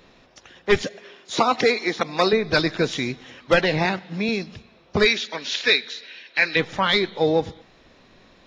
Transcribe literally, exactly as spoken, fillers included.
It's satay is a Malay delicacy where they have meat placed on sticks and they fry it over